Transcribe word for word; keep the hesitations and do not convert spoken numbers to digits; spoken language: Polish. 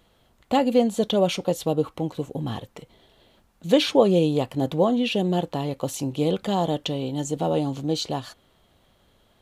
Tak więc zaczęła szukać słabych punktów u Marty. Wyszło jej jak na dłoni, że Marta jako singielka, a raczej nazywała ją w myślach